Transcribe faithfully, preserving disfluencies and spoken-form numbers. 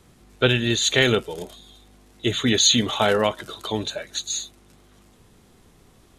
But it is scalable if we assume hierarchical contexts.